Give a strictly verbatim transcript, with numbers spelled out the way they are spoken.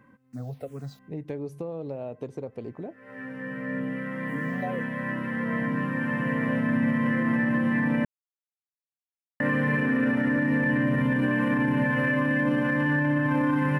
Me gusta por eso. ¿Y te gustó la tercera película? La...